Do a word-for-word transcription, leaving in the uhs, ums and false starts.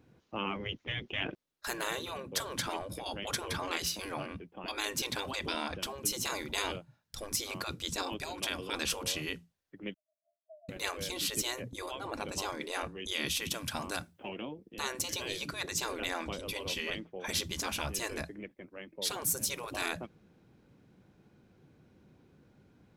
Uh, we do get 很难用正常或不正常来形容，我们经常会把中期降雨量统计一个比较标准化的数值。两天时间有那么大的降雨量也是正常的，但接近一个月的降雨量平均值还是比较少见的。上次记录的